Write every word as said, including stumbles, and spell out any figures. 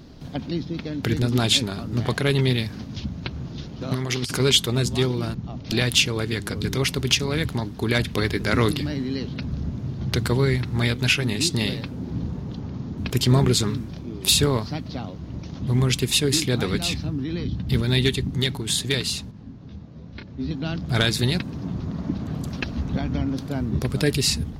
предназначена. Но, по крайней мере, мы можем сказать, что она сделана для человека, для того, чтобы человек мог гулять по этой дороге. Таковы мои отношения с ней. Таким образом, все, вы можете все исследовать, и вы найдете некую связь. Разве нет? Попытайтесь